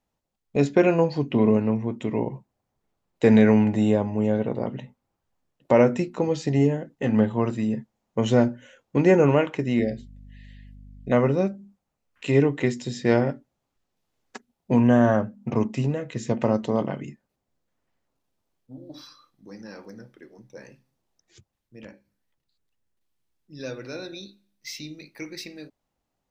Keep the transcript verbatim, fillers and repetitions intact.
Espero en un futuro, en un futuro tener un día muy agradable. Para ti, ¿cómo sería el mejor día? O sea, un día normal que digas, la verdad, quiero que este sea una rutina que sea para toda la vida. Uf, buena, buena pregunta, ¿eh? Mira, la verdad a mí sí me, creo que sí me